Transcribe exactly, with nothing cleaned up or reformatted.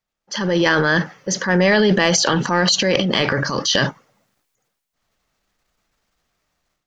Tabayama is primarily based on forestry and agriculture.